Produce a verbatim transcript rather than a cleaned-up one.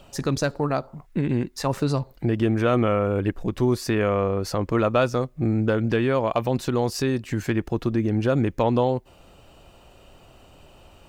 C'est comme ça qu'on l'a. Mmh. C'est en faisant. Les game jams, euh, les protos, c'est, euh, c'est un peu la base. Hein. D'ailleurs, avant de se lancer, tu fais des protos des game jams, mais pendant...